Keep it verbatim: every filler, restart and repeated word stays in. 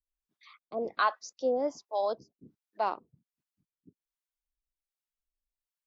An upscale sports bar.